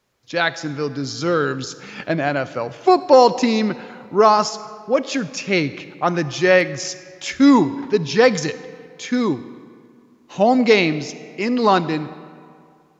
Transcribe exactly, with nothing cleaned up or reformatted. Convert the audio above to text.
Jacksonville deserves an N F L football team. Ross, what's your take on the Jags two, the Jagsit two home games in London